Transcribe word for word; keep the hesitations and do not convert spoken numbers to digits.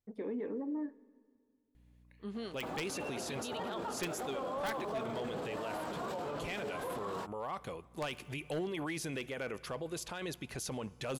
chửi dữ lắm á. Mm-hmm. Like basically since since the practically the moment they left Canada for Morocco, like the only reason they get out of trouble this time is because someone does